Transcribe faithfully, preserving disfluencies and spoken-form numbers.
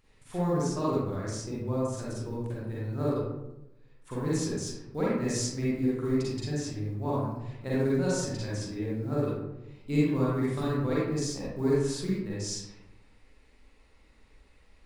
Form is otherwise in one sensible than in another. For instance, whiteness may be of great intensity in one, and of less intensity in another. In one we find whiteness with sweetness,